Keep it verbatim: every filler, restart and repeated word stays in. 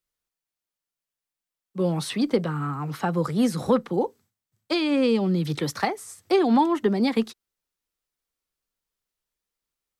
Bon, ensuite, eh ben, on favorise repos, et on évite le stress, et on mange de manière équilibrée.